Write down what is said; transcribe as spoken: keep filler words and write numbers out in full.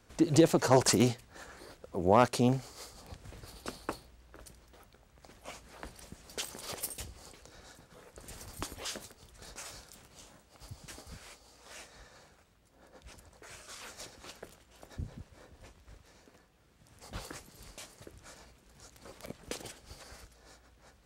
d difficulty walking